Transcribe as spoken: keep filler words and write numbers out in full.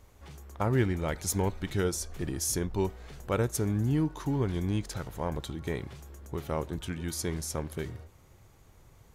I really like this mod because it is simple, but adds a new cool and unique type of armor to the game, without introducing something